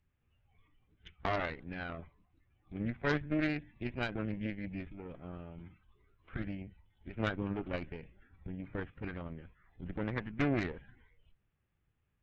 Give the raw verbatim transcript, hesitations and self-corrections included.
Alright, now, when you first do this, it's not going to give you this little, um, pretty, it's not going to look like that when you first put it on there. What you're going to have to do is,